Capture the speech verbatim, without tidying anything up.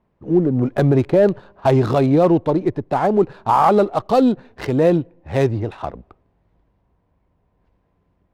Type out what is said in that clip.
نقول انه الامريكان هيغيروا طريقة التعامل على الاقل خلال هذه الحرب.